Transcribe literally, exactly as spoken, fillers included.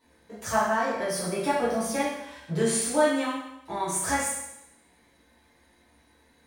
travaille euh, sur des cas potentiels de soignants en stress.